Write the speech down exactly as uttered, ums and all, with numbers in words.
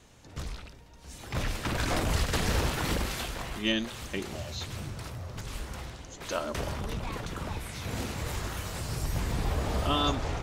Again, hate walls. It's dialogue. Um,